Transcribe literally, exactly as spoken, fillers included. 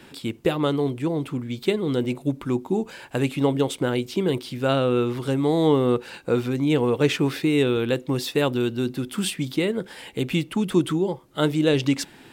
qui est permanente durant tout le week-end. On a des groupes locaux avec une ambiance maritime hein, qui va euh, vraiment euh, venir réchauffer euh, l'atmosphère de, de, de tout ce week-end. Et puis tout autour, un village d'expo.